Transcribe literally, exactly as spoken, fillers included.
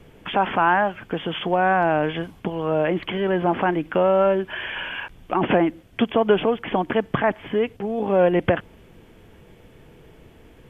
faire, que ce soit pour inscrire les enfants à l'école, enfin, toutes sortes de choses qui sont très pratiques pour les personnes.